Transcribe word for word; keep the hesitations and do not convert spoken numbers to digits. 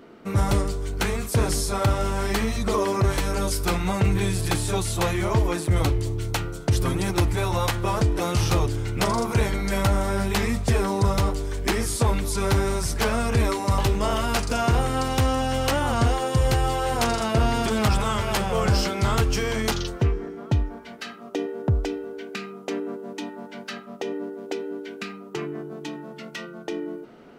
Принцесса Егор и Растаман везде все свое возьмет, что не дотлела, подожжет. Но время летело и солнце сгорело. Алмата, ты нужна мне больше ночей.